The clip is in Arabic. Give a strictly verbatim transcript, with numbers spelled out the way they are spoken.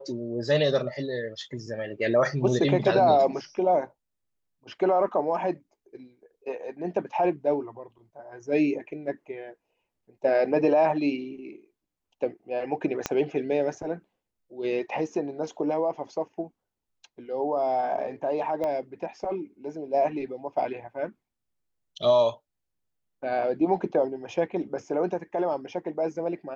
وازاي نقدر نحل مشاكل الزمالك، يعني لو احنا بص المديرين كده بتاع كده مشكله مشكله رقم واحد ال- ان انت بتحارب دوله برضو، انت زي اكنك انت النادي الاهلي تم- يعني ممكن يبقى سبعين في المية مثلا، وتحس ان الناس كلها واقفه في صفه، اللي هو انت اي حاجه بتحصل لازم الاهلي يبقى موافق عليها، فاهم؟ اه فدي ممكن تبقى من المشاكل. بس لو انت هتتكلم عن مشاكل بقى الزمالك مع